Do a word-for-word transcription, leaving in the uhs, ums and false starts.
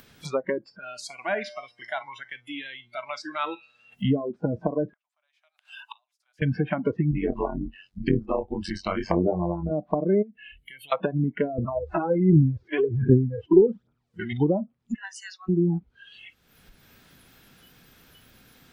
d'aquests eh, serveis per explicar-nos aquest Dia Internacional i els eh, serveis cent seixanta-cinc dies l'any des del consistori. Saludem a l'Anna Ferrer, que és la tècnica del A I més L G T B més plus. Benvinguda. Gràcies, bon dia.